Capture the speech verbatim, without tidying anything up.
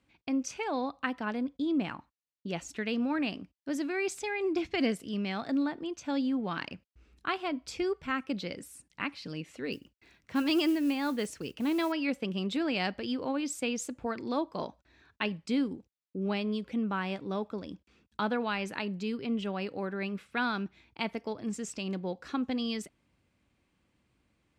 until I got an email yesterday morning. It was a very serendipitous email, and let me tell you why. I had two packages, actually three, coming in the mail this week. And I know what you're thinking, Julia, but you always say support local. I do, when you can buy it locally. Otherwise, I do enjoy ordering from ethical and sustainable companies.